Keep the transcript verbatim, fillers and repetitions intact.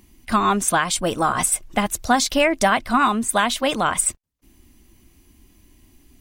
com slash weight loss. That's plushcare.com slash weight loss.